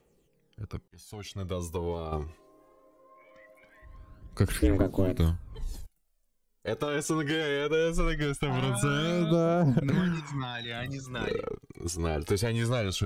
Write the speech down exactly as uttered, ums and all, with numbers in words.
Это песочный даст два. Как фильм какой-то. Это СНГ, это СНГ сто процентов. Ну, они знали, они знали. Знали, то есть они знали, что